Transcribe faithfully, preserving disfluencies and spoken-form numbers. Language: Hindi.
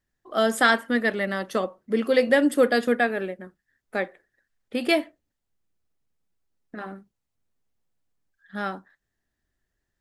अ, साथ में कर लेना चॉप, बिल्कुल एकदम छोटा छोटा कर लेना कट। ठीक है। हाँ हाँ